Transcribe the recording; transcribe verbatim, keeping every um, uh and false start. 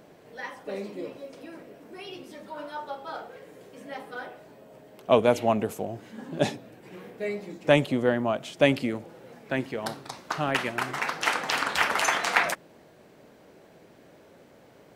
Last question. Thank you. Your ratings are going up, up, up. Isn't that fun? Oh, that's wonderful. Thank you. Thank you very much. Thank you. Thank you all. Hi, guys.